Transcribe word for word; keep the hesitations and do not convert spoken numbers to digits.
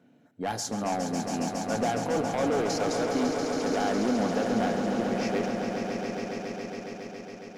یأس و ناامیدی و در کل حال و احساساتی که در یه مدت نزدیک به شش